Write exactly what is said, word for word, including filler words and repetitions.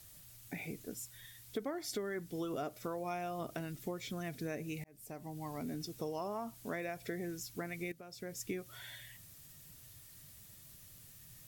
I hate this. Jabbar's story blew up for a while, and unfortunately after that he had several more run-ins with the law right after his renegade bus rescue.